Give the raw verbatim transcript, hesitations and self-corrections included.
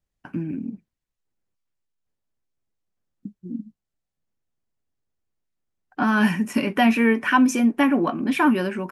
嗯嗯啊，对，但是他们现，但是我们上学的时候